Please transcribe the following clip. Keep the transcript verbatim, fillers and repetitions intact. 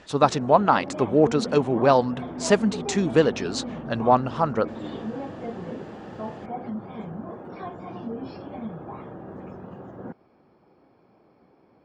so that in one night the waters overwhelmed seventy-two villages and one hundred.